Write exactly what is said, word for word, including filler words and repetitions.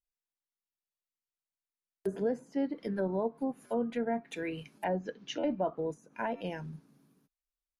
It was listed in the local phone directory as "Joy Bubbles I Am".